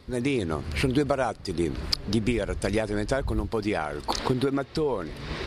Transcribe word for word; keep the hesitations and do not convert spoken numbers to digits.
Nadino, sono due barattoli di birra tagliati a metà con un po' di alcol, con due mattoni.